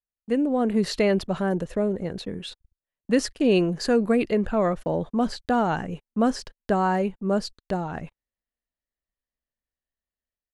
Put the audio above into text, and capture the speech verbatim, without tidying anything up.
Then the one who stands behind the throne answers, "This king, so great and powerful, must die, must die, must die."